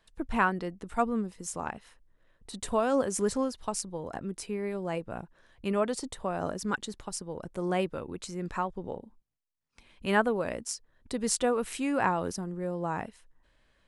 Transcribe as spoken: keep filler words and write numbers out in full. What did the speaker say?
propounded the problem of his life: to toil as little as possible at material labour in order to toil as much as possible at the labour which is impalpable. In other words, to bestow a few hours on real life,